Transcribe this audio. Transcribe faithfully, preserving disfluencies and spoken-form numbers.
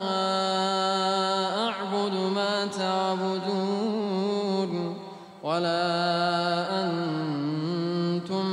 أعبد ما تعبدون ولا